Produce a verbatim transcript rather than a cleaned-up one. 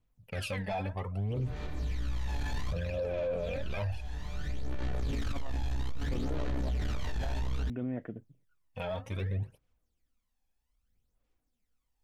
بشجع ليفربول. آه، الاهلي. الجميع كده اه كده كده